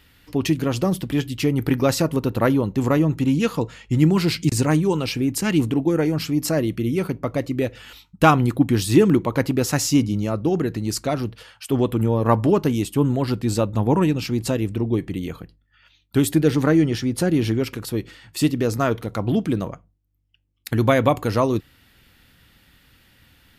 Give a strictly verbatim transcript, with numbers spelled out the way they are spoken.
получить гражданство, прежде чем они пригласят в этот район. Ты в район переехал и не можешь из района Швейцарии в другой район Швейцарии переехать, пока тебе там не купишь землю, пока тебя соседи не одобрят и не скажут, что вот у него работа есть, он может из одного района Швейцарии в другой переехать. То есть ты даже в районе Швейцарии живешь как свой... Все тебя знают как облупленного. Любая бабка жалует